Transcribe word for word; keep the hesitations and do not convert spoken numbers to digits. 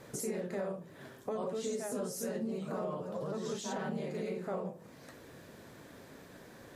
Cirkev, odpúšť sa svetníkov, odpúšťanie griechov.